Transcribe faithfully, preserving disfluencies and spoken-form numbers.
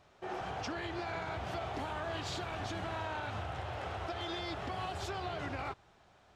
Dreamland for Paris Saint-Germain. They lead Barcelona.